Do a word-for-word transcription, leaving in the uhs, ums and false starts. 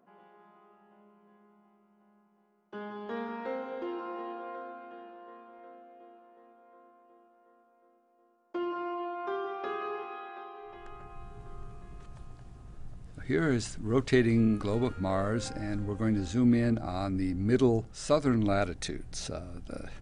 Here is the rotating globe of Mars, and we're going to zoom in on the middle southern latitudes. Uh, the